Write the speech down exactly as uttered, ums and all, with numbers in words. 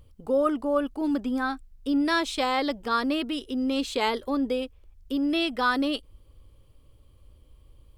गोल गोल घुमदियां इन्ना शैल गाने बी इन्ने शैल होंदे इन्ने गाने